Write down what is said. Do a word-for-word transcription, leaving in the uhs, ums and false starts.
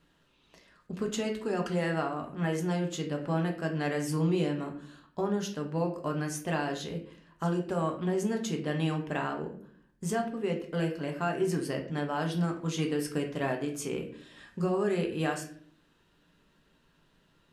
U početku je oklijevao, ne znajući da ponekad ne razumijemo ono što Bog od nas traži, ali to ne znači da nije u pravu. Zapovjed Lech Lecha izuzetno je važna u židovskoj tradiciji. Govori jasno